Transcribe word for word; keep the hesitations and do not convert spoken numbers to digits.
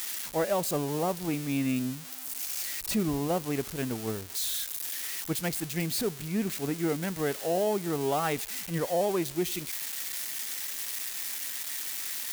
or else a lovely meaning too lovely to put into words, which makes the dream so beautiful that you remember it all your life and you're always wishing